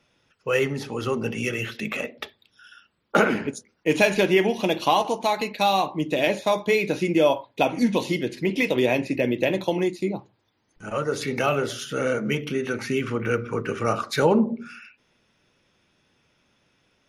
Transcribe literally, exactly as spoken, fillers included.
von ihm, der so eine Richtung hat. Jetzt, jetzt haben Sie ja diese Woche eine Kadertagung gehabt mit der S V P. Da sind ja, glaube ich, über siebzig Mitglieder. Wie haben Sie denn mit denen kommuniziert? Ja, das sind alles äh, Mitglieder von der, von der Fraktion.